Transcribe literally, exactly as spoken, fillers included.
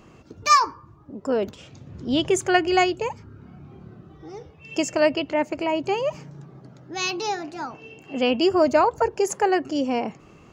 Good. ये किस colour की लाइट है? हुँ? किस कलर की ट्रैफिक लाइट है ये? रेडी हो जाओ। रेडी हो जाओ, पर किस कलर की है?